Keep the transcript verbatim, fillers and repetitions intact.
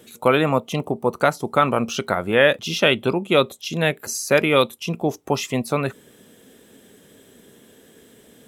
w kolejnym odcinku podcastu Kanban przy kawie. Dzisiaj drugi odcinek z serii odcinków poświęconych